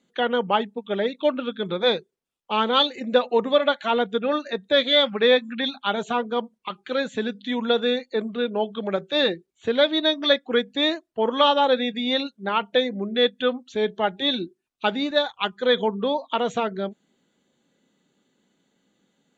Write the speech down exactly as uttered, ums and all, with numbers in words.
வாய்ப்புகளை கொண்டிருக்கின்றது. ஆனால் இந்த ஒரு வருட காலத்தினுள் எத்தகைய விடயங்களில் அரசாங்கம் அக்கறை செலுத்தியுள்ளது என்று நோக்குமிடத்து செலவினங்களை குறைத்து பொருளாதார ரீதியில் நாட்டை முன்னேற்றும் செயற்பாட்டில் அதீத அக்கறை கொண்டு அரசாங்கம்